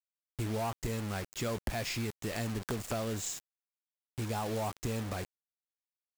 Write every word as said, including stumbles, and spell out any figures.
He walked in like Joe Pesci at the end of Goodfellas. He got walked in by